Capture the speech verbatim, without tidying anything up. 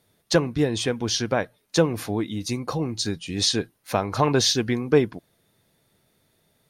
政变宣布失败，政府已经控制局势，反抗的士兵被捕。